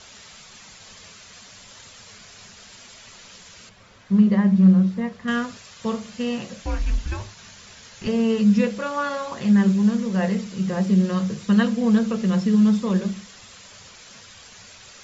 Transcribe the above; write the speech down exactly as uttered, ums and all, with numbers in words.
Mira, yo no sé acá porque, por ejemplo, eh, yo he probado en algunos lugares, y te voy a decir, no, son algunos porque no ha sido uno solo,